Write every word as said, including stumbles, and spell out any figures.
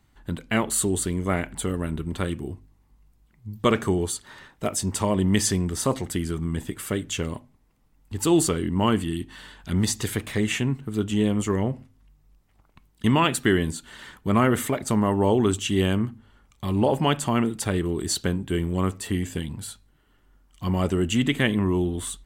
and outsourcing that to a random table. But of course, that's entirely missing the subtleties of the Mythic Fate chart. It's also, in my view, a mystification of the G M's role. In my experience, when I reflect on my role as G M, a lot of my time at the table is spent doing one of two things. I'm either adjudicating rules